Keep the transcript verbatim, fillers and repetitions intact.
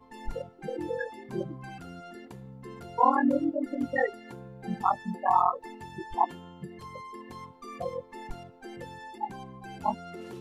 Morning, talking about